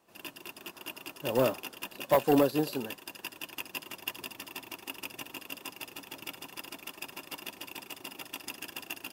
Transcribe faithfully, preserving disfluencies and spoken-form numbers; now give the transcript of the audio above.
Oh wow, it's off almost instantly.